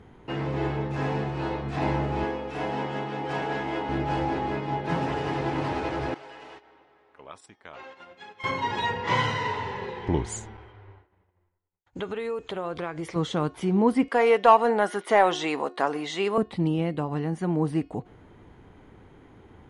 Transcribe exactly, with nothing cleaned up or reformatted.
Klasika Plus. Dobro jutro, dragi slušaoci. Muzika je dovoljna za ceo život, ali život nije dovoljan za muziku.